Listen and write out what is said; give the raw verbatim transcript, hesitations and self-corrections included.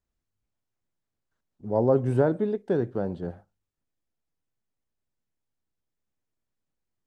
Vallahi güzel birliktelik bence.